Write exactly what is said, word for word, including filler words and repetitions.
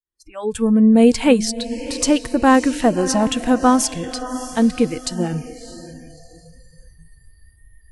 The old woman made haste to take the bag of feathers out of her basket and give it to them.